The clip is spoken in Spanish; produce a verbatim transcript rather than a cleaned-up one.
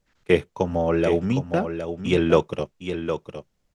que es como la humita, como la humita y el locro, y el locro.